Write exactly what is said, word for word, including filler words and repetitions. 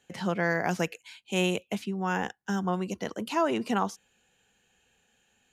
I told her, I was like, hey, if you want, um, when we get to Langkawi, we can also